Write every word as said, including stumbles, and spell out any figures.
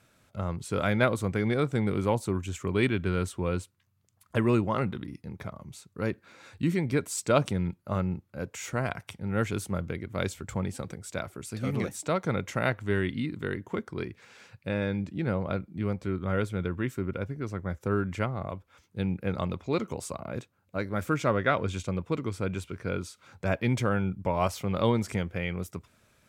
Um, so I, and that was one thing. And the other thing that was also just related to this was I really wanted to be in comms, right? You can get stuck in on a track, and this is my big advice for twenty-something staffers. Like totally. You can get stuck on a track very, very quickly. And, you know, I, you went through my resume there briefly, but I think it was like my third job in, in on the political side. Like my first job I got was just on the political side, just because that intern boss from the Owens campaign was the